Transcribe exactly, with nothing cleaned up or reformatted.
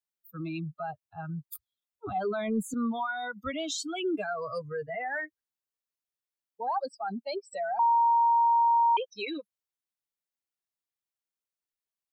for me. But um, anyway, I learned some more British lingo over there. Well, that was fun. Thanks, Sarah. Thank you.